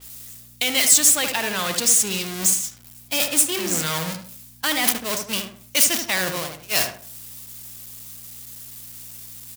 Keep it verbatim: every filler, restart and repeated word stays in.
And it's just like, I don't know, it just seems... It, it seems I don't know. unethical to me. It's a terrible idea.